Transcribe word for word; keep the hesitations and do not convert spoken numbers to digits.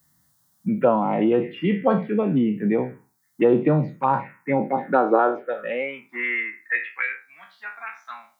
Então, aí é tipo aquilo ali, entendeu? E aí tem uns parques, tem o Parque das Aves também, que é tipo é um monte de atração.